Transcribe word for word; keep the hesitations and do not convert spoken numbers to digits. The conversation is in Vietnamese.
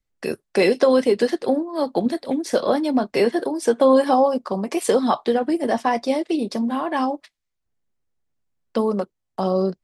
kiểu, kiểu tôi thì tôi thích uống, cũng thích uống sữa, nhưng mà kiểu thích uống sữa tươi thôi, còn mấy cái sữa hộp tôi đâu biết người ta pha chế cái gì trong đó đâu. Tôi mà, ừ